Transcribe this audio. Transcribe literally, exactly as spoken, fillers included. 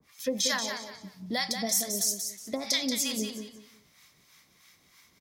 fragile blood vessels that are easily